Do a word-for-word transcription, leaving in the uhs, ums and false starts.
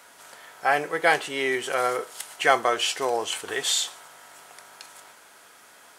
And we're going to use uh, jumbo straws for this.